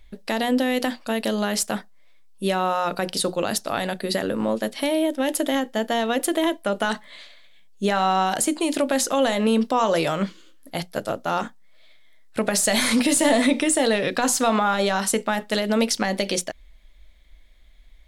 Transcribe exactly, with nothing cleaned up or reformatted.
kädentöitä, kaikenlaista. Ja kaikki sukulaiset on aina kysellyt multa, että hei, et voit sä tehdä tätä ja voit sä tehdä tota. Ja sit niitä rupesi olemaan niin paljon, että tota, rupesi se kysely kasvamaan ja sit mä ajattelin, että no miksi mä en tekisi sitä.